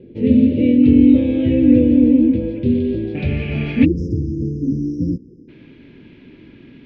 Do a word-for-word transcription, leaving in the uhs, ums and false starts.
In my room.